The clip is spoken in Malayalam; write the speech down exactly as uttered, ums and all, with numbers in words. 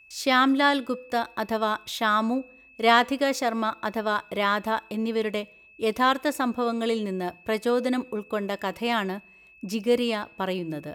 ശ്യാംലാൽ ഗുപ്ത അഥവാ ഷാമു, രാധിക ശർമ അഥവാ രാധ എന്നിവരുടെ യഥാർത്ഥ സംഭവങ്ങളിൽ നിന്ന് പ്രചോദനം ഉൾക്കൊണ്ട കഥയാണ് ജിഗരിയാ പറയുന്നത്.